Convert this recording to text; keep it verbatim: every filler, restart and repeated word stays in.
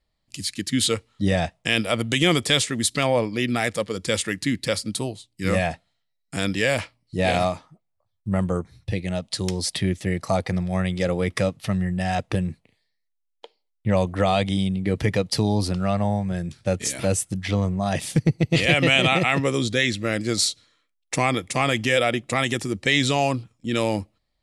Kitusa. Yeah. And at the beginning of the test rig, we spent a lot of late nights up at the test rig too, testing tools. You know? Yeah. And yeah. Yeah. yeah. I remember picking up tools two, three o'clock in the morning. You got to wake up from your nap and you're all groggy and you go pick up tools and run them. And that's, yeah. that's the drilling life. yeah, man. I, I remember those days, man. Just trying to, trying to get, trying to get to the pay zone, you know,